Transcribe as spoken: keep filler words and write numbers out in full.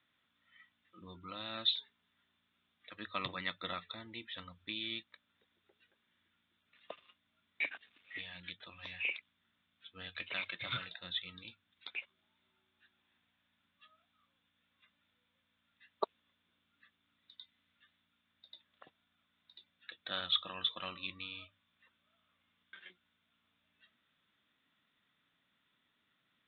dua belas. Tapi kalau banyak gerakan dia bisa ngepick. Ya gitulah ya. Supaya kita kita balik ke sini. Kita scroll scroll gini.